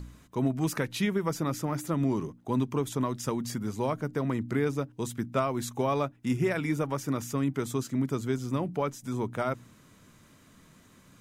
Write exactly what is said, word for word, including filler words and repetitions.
como busca ativa e vacinação extramuro, quando o profissional de saúde se desloca até uma empresa, hospital, escola e realiza a vacinação em pessoas que muitas vezes não podem se deslocar.